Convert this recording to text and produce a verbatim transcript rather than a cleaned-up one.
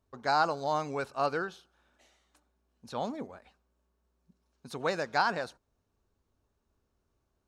for God along with others. It's the only way. It's a way that God has